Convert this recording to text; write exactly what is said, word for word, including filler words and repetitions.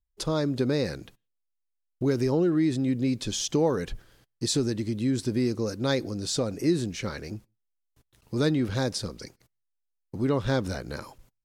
time demand, where the only reason you'd need to store it is so that you could use the vehicle at night when the sun isn't shining, well, then you've had something. But we don't have that now.